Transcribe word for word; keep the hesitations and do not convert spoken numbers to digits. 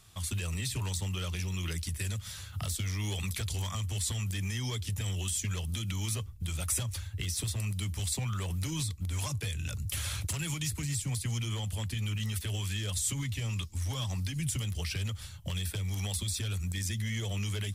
mars dernier sur l'ensemble de la région de Nouvelle-Aquitaine. À ce jour, quatre-vingt-un pour cent des néo-aquitains ont reçu leurs deux doses de vaccin et soixante-deux pour cent de leurs doses de rappel. Prenez vos dispositions si vous devez emprunter une ligne ferroviaire ce week-end, voire en début de semaine prochaine. En effet, un mouvement social des aiguilleurs en Nouvelle-Aquitaine